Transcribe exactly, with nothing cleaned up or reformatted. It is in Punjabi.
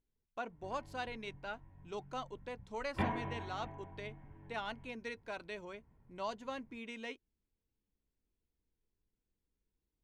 ਪਰ ਬਹੁਤ ਸਾਰੇ ਨੇਤਾ ਲੋਕਾਂ ਉੱਤੇ ਥੋੜ੍ਹੇ ਸਮੇਂ ਦੇ ਲਾਭ ਉੱਤੇ ਧਿਆਨ ਕੇਂਦਰਿਤ ਕਰਦੇ ਹੋਏ ਨੌਜਵਾਨ ਪੀੜ੍ਹੀ ਲਈ